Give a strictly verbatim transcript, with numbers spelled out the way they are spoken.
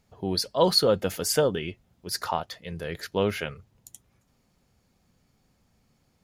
who was also at the facility, was caught in the explosion.